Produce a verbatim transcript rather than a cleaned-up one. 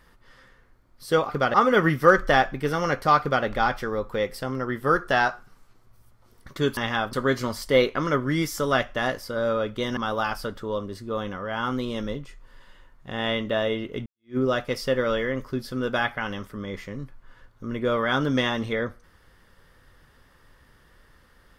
So about it. I'm going to revert that because I want to talk about a gotcha real quick. So I'm going to revert that to its I have its original state. I'm going to reselect that. So again, my lasso tool, I'm just going around the image, and I do, like I said earlier, include some of the background information. I'm going to go around the man here.